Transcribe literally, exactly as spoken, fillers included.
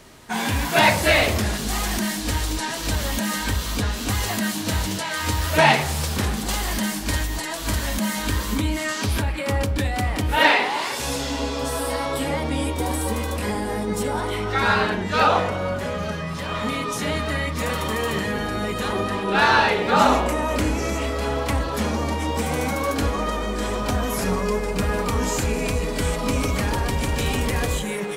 Flexing. Flex.